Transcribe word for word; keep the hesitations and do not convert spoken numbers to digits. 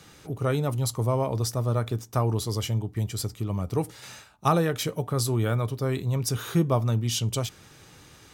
Ukraina wnioskowała o dostawę rakiet Taurus o zasięgu pięćset kilometrów, ale jak się okazuje, no tutaj Niemcy chyba w najbliższym czasie